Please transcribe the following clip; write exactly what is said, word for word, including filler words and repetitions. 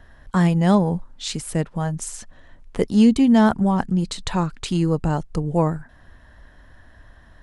"I know," she said once, "that you do not want me to talk to you about the war."